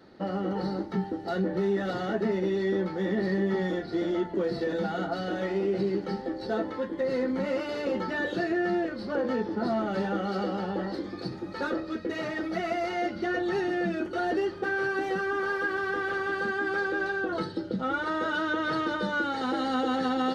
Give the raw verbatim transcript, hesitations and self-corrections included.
अंधियारे में दीप जलाए, तपते में जल बरसाया, तपते में जल बरसाया। आ